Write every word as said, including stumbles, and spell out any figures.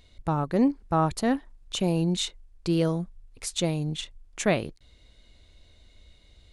bargain, barter, change, deal, exchange, trade.